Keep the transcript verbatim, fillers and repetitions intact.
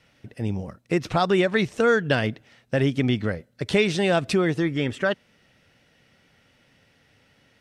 anymore. It's probably every third night that he can be great. Occasionally, he'll have two or three game stretch.